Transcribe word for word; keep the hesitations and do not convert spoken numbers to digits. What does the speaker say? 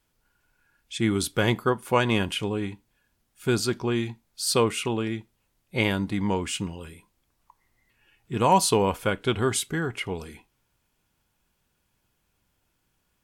She was bankrupt financially, physically, socially, and emotionally. It also affected her spiritually.